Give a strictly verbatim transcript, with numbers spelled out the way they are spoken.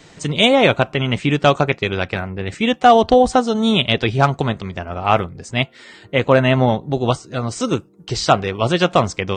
別に エーアイ が勝手にね、フィルターをかけてるだけなんでね、フィルターを通さずに、えっと、批判コメントみたいなのがあるんですね。えー、これね、もう僕は、あの、すぐ消したんで忘れちゃったんですけど、